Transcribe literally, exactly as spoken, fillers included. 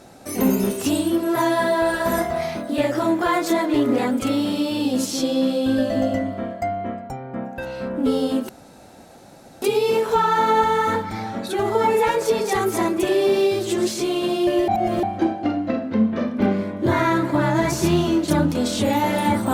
雨停了，夜空挂着明亮的星，你的话就会燃起将残的烛心，暖化了心中的雪花。